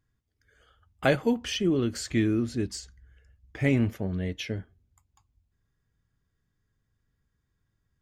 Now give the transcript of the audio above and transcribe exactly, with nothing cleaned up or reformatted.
I hope she will excuse its painful nature.